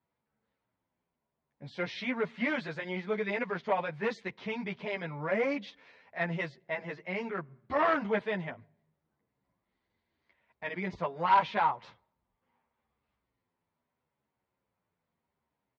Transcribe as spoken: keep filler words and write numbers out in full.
And so she refuses. And you look at the end of verse twelve. At this, the king became enraged, and his, and his anger burned within him. And he begins to lash out.